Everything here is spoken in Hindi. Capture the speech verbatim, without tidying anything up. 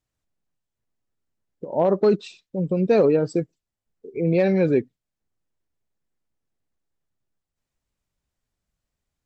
तो और कोई तुम सुनते हो या सिर्फ इंडियन म्यूजिक?